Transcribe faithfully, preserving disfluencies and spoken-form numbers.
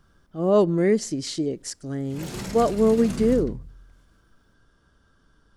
"Oh, mercy," she exclaimed. "What will we do?"